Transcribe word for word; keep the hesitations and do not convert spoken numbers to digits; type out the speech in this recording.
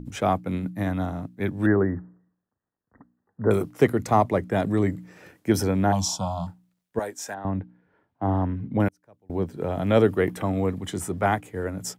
shop, and, and uh, it really, the thicker top like that really gives it a nice uh, bright sound um, when it's coupled with uh, another great tone wood, which is the back here, and it's